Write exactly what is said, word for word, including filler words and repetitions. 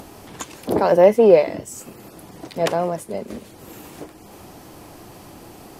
Kalau saya sih yes. Nggak tahu Mas Dani.